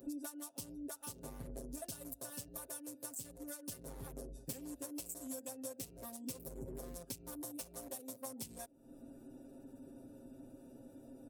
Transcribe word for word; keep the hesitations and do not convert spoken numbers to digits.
things are not under attack. Your lifestyle bad and it a separate record. Anytime you see you, then you become your fool. I mean, you can die from here.